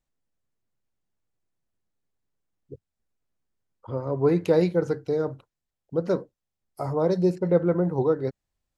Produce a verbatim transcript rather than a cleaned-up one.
हाँ, वही क्या ही कर सकते हैं अब। मतलब हमारे देश का डेवलपमेंट होगा कैसे?